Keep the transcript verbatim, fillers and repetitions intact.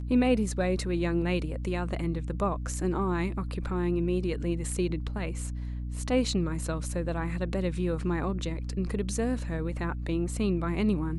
He made his way to a young lady at the other end of the box, and I, occupying immediately the seated place, stationed myself so that I had a better view of my object and could observe her without being seen by anyone.